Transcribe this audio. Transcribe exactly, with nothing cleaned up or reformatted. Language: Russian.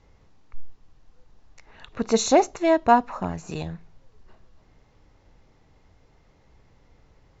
путешествие по абхазии